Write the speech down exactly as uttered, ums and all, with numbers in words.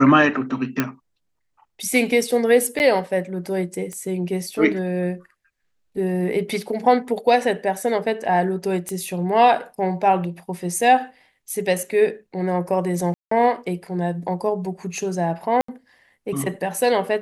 vraiment être autoritaire. Puis c'est une question de respect, en fait, l'autorité. C'est une question Oui, de, de... Et puis de comprendre pourquoi cette personne, en fait, a l'autorité sur moi. Quand on parle de professeur, c'est parce que on est encore des enfants et qu'on a encore beaucoup de choses à apprendre et que cette mm, personne, en fait,